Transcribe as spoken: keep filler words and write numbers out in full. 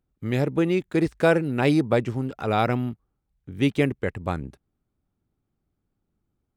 مہربٲنی کٔرِتھ کر نَیہِ بجہِ ہُنٛد الارام ویٖکٮ۪نٛڈ پٮ۪ٹھٕ بنٛد۔